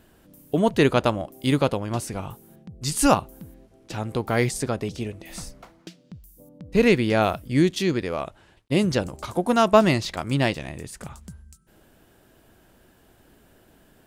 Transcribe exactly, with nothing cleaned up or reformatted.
思っている方もいるかと思いますが、実はちゃんと外出ができるんです。テレビや YouTube では忍者の過酷な場面しか見ないじゃないですか。